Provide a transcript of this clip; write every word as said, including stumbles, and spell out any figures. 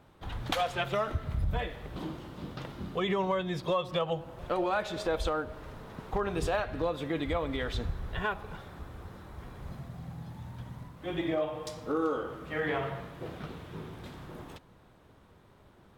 Right, Staff Sergeant? Hey. What are you doing wearing these gloves, Devil? Oh, well, actually, Staff Sergeant, according to this app, the gloves are good to go in Garrison. App? Good to go. Er. Carry on.